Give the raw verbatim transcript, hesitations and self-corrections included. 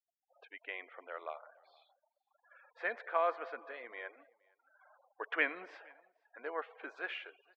to be gained from their lives. Saints Cosmas and Damian were twins, and they were physicians.